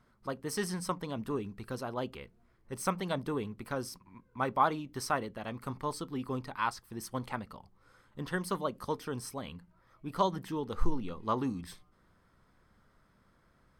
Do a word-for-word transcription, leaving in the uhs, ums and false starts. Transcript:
Like, this isn't something I'm doing because I like it. It's something I'm doing because my body decided that I'm compulsively going to ask for this one chemical. In terms of, like, culture and slang, we call the jewel the Julio, La Luz.